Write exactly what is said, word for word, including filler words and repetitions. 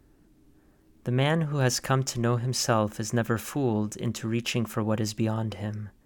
The man who has come to know himself is never fooled into reaching for what is beyond him.